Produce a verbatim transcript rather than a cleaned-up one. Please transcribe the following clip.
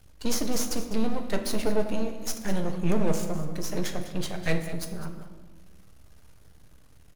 Diese Disziplin der Psychologie ist eine noch junge Form gesellschaftlicher Einflussnahme.